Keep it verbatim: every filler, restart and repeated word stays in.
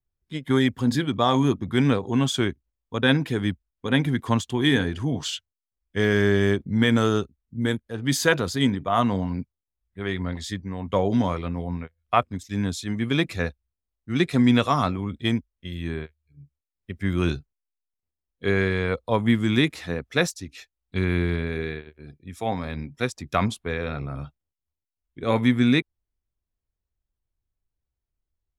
gik jo i princippet bare ud og begyndte at undersøge, hvordan kan vi, hvordan kan vi konstruere et hus. Øh, med noget, men, altså, vi satte os egentlig bare nogle, jeg ved ikke, man kan sige, nogle dogmer eller nogle retningslinjer og sige, vi vil ikke have, vi vil ikke have mineraluld ind i, øh, i byggeriet. Øh, og vi vil ikke have plastik øh, i form af en plastikdampspærre, eller, og vi vil ikke